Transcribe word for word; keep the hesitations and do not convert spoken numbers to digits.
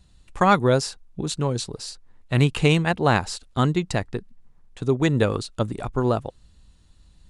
Progress was noiseless, and he came at last, undetected, to the windows of the upper level.